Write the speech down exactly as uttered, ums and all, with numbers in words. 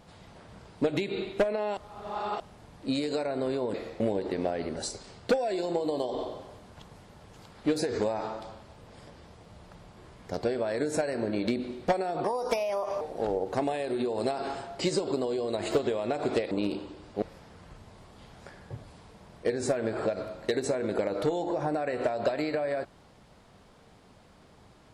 まあ、立派な家柄のように思えてまいります。とはいうものの、ヨセフは例えばエルサレムに立派な豪邸を構えるような貴族のような人ではなくてに、エルサレムから、エルサレムから遠く離れたガリラヤ